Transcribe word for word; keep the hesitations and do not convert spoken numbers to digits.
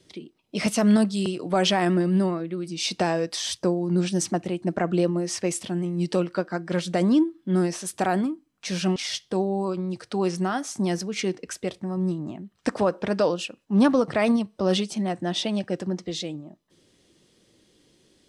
три. И хотя многие уважаемые мною люди считают, что нужно смотреть на проблемы своей страны не только как гражданин, но и со стороны, чужим, что никто из нас не озвучивает экспертного мнения. Так вот, продолжу. У меня было крайне положительное отношение к этому движению.